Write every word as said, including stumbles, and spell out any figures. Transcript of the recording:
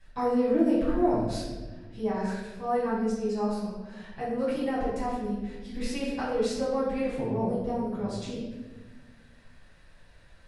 Are they really pearls? He asked, falling on his knees also, and looking up at Tephany, he perceived others still more beautiful rolling down the girl's cheek.